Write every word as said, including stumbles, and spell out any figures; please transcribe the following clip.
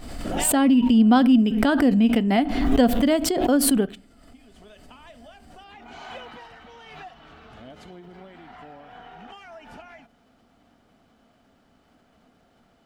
साड़ी टीमा गी निक्का करने कन्नै दफ्तरै च असुरक्षा